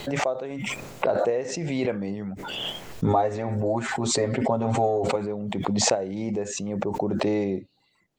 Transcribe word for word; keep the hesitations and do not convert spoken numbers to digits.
De fato a gente até se vira mesmo, mas eu busco sempre, quando eu vou fazer um tipo de saída, assim, eu procuro ter